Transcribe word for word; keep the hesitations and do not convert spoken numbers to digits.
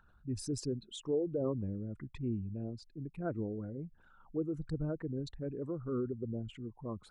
The assistant strolled down there after tea and asked in a casual way whether the tobacconist had ever heard of the Master of Crockston.